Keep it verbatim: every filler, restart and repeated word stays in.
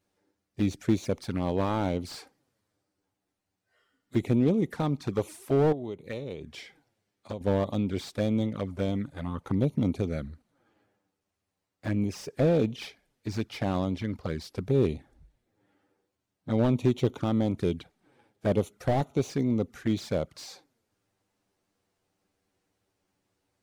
these precepts in our lives, we can really come to the forward edge of our understanding of them and our commitment to them. And this edge is a challenging place to be. And one teacher commented that if practicing the precepts